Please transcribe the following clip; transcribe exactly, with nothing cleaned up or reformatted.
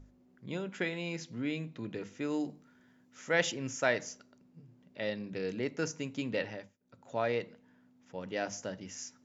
new trainees bring to the field fresh insights and the latest thinking that have acquired for their studies